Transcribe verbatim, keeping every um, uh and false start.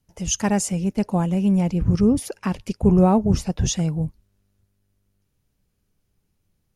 Euskaraz egiteko ahaleginari buruz artikulu hau gustatu zaigu.